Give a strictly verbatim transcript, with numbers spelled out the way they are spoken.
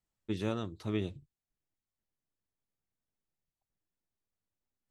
Tabii canım tabii.